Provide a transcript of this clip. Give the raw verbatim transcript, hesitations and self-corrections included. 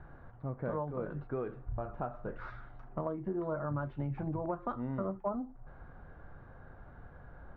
Okay, They're all good, good, good, fantastic. I like to let our imagination go with it, mm. for this one.